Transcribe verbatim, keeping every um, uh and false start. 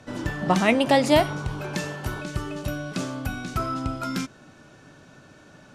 बाहर निकल जाए।